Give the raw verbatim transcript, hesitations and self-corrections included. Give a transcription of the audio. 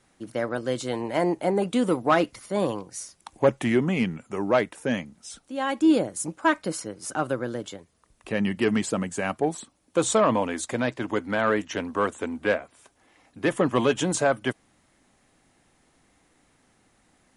their religion, and, and they do the right things. What do you mean, the right things? The ideas and practices of the religion. Can you give me some examples? The ceremonies connected with marriage and birth and death. Different religions have different...